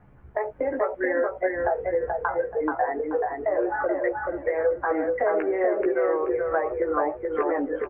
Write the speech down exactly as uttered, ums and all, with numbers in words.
Can you, you know, like, you know, tremendous.